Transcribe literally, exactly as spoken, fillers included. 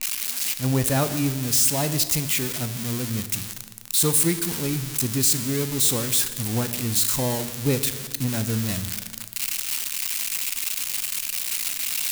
and without even the slightest tincture of malignity. So frequently the disagreeable source of what is called wit in other men.